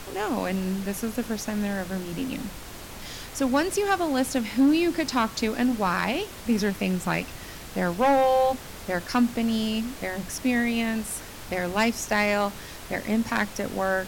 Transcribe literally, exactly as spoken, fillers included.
No, and this is the first time they're ever meeting you. So once you have a list of who you could talk to and why, these are things like their role, their company, their experience, their lifestyle, their impact at work,